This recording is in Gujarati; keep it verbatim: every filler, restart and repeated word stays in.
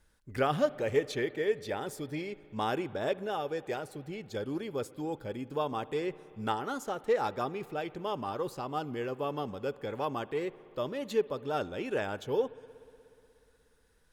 ગ્રાહક કહે છે કે, જ્યાં સુધી મારી બેગ ન આવે ત્યાં સુધી જરૂરી વસ્તુઓ ખરીદવા માટે નાણાં સાથે આગામી ફ્લાઇટમાં મારો સામાન મેળવવામાં મદદ કરવા માટે તમે જે પગલાં લઈ રહ્યા છો